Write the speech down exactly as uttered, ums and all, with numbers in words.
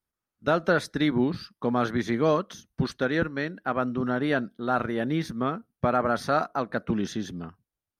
D'altres tribus, com els visigots, posteriorment abandonarien l'arrianisme per abraçar el catolicisme.